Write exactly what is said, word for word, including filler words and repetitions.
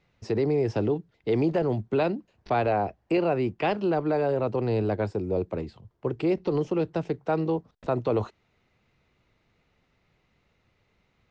Seremi de Salud emitan un plan para erradicar la plaga de ratones en la cárcel de Valparaíso. Porque esto no solo está afectando tanto a los